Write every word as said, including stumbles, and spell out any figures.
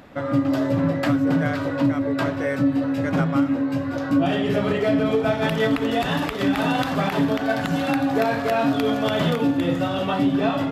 Kabupaten Ketapang. Baik, kita berikan tepuk tangan yang mulia ya, Pak Demokrasi Gagah Lumayung Desa Lemah Hijau.